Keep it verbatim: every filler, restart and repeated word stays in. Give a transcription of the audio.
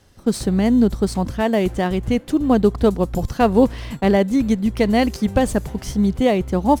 Semaine, notre centrale a été arrêtée tout le mois d'octobre pour travaux. La digue du canal qui passe à proximité a été renforcée.